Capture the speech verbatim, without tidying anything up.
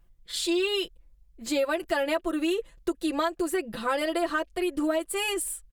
शी! जेवण करण्यापूर्वी तू किमान तुझे घाणेरडे हात तरी धुवायचेस.